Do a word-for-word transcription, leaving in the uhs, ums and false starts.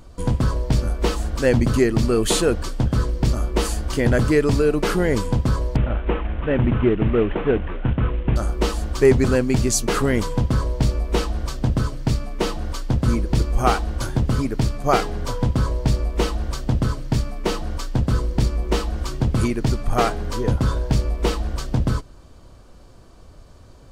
Let me get a little sugar. Uh, can I get a little cream? Uh, let me get a little sugar. Uh, baby, let me get some cream. Heat up the pot. Uh, heat up the pot. Uh, heat up the pot. Yeah.